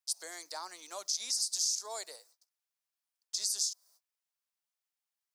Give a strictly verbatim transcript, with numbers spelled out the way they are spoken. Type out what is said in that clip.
It's bearing down, and you know, Jesus destroyed it. Jesus